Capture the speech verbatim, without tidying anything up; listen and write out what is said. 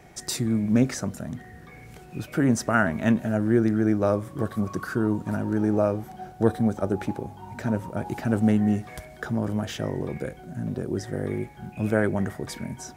to make something. It was pretty inspiring, and, and I really, really love working with the crew, and I really love working with other people. It kind of, uh, it kind of made me come out of my shell a little bit, and it was very, a very wonderful experience.